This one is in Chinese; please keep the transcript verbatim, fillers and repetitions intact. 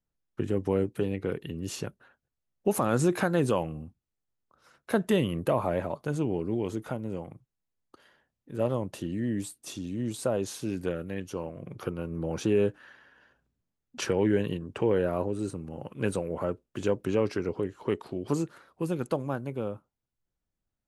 比较不会被那个影响。我反而是看那种看电影倒还好，但是我如果是看那种你知道那种体育体育赛事的那种，可能某些球员隐退啊，或是什么那种，我还比较比较觉得会会哭，或是或是那个动漫那个